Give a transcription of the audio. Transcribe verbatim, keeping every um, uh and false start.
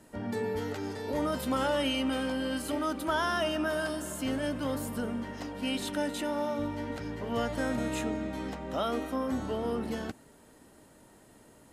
Unutmaymiz, unutmaymiz seni do'stim, hech qachon vatan uchun qalqon bo'lgan